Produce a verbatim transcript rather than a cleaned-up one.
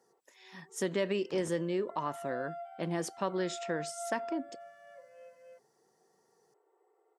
So Debbie is a new author and has published her second